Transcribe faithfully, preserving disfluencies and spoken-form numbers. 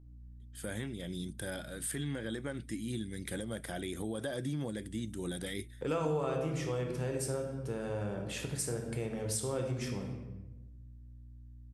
فاهم يعني؟ انت فيلم غالبا تقيل من كلامك عليه. هو ده قديم ولا جديد ولا ده ايه؟ لا هو قديم شوية، بيتهيألي سنة آه، مش فاكر سنة كام يعني، بس هو قديم شوية.